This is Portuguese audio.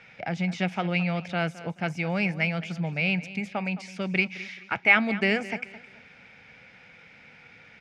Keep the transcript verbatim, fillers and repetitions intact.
A gente já falou em outras ocasiões, né, em outros momentos, principalmente sobre até a mudança